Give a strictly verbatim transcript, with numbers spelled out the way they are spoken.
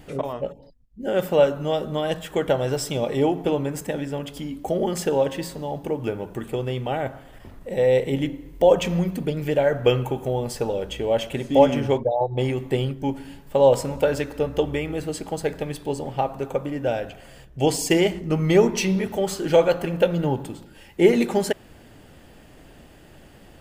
Pode falar. Não, eu ia falar, não, é- não é te cortar, mas assim, ó, eu pelo menos tenho a visão de que com o Ancelotti isso não é um problema, porque o Neymar, é, ele pode muito bem virar banco com o Ancelotti. Eu acho que ele pode Sim, jogar ao meio tempo, falar, ó, você não tá executando tão bem, mas você consegue ter uma explosão rápida com habilidade. Você, no meu time, cons- joga trinta minutos. Ele consegue